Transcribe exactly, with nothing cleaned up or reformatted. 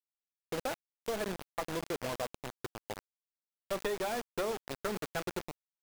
Go ahead and talk a little bit more about temperature control. Okay, guys, so in terms of temperature control,